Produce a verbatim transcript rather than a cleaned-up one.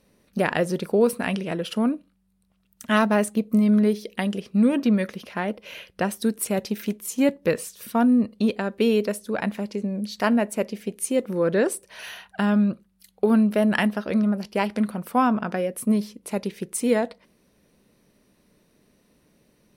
Ja, also die großen eigentlich alle schon. Aber es gibt nämlich eigentlich nur die Möglichkeit, dass du zertifiziert bist von I A B, dass du einfach diesem Standard zertifiziert wurdest. Und wenn einfach irgendjemand sagt, ja, ich bin konform, aber jetzt nicht zertifiziert,